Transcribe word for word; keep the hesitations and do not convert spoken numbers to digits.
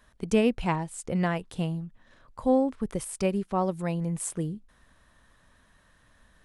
The day passed and night came, cold with a steady fall of rain and sleet.